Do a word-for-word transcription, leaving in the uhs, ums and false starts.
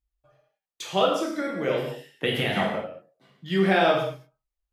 tons of goodwill. They can't help it. You have